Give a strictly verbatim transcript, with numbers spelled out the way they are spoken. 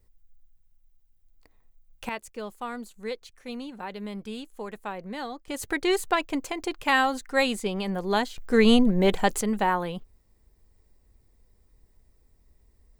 Catskill Farms' rich, creamy vitamin D fortified milk is produced by contented cows grazing in the lush, green Mid-Hudson Valley.